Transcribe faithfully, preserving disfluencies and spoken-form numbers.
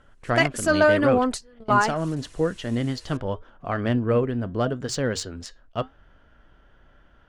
Triumphantly they wrote, in Solomon's porch and in his temple our men rode in the blood of the Saracens, up